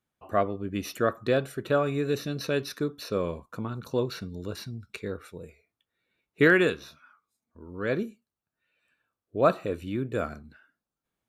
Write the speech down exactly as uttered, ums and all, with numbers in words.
I'll probably be struck dead for telling you this inside scoop, so come on close and listen carefully. Here it is. Ready? What have you done?